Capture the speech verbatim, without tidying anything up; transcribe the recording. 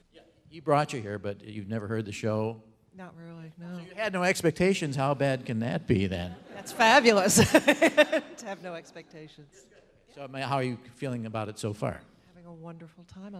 Yeah, he brought you here, but you've never heard the show? Not really, no. So you had no expectations. How bad can that be then? That's fabulous to have no expectations. So how are you feeling about it so far? Having a wonderful time.